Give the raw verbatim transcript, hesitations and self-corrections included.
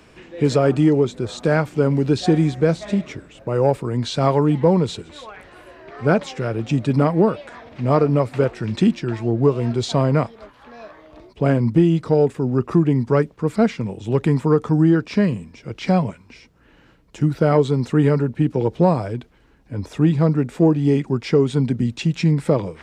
His idea was to staff them with the city's best teachers by offering salary bonuses. That strategy did not work. Not enough veteran teachers were willing to sign up. Plan B called for recruiting bright professionals looking for a career change, a challenge. two thousand three hundred people applied, and three hundred forty-eight were chosen to be teaching fellows.